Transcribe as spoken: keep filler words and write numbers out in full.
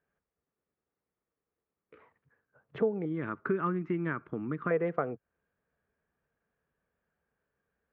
ช่วงนี้อะครับ คือเอาจริง ๆ อะ ผมไม่ค่อยได้ฟัง